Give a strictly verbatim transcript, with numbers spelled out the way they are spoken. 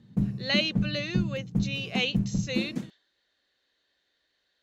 Lay blue with G eight soon.